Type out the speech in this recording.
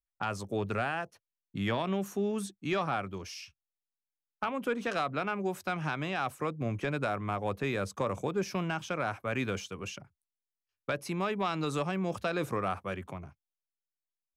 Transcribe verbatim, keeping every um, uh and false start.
از قدرت یا نفوذ یا هر دوش. همونطوری که قبلا هم گفتم همه افراد ممکنه در مقاطعی از کار خودشون نقش رهبری داشته باشن و تیمایی با اندازه‌های مختلف رو رهبری کنن.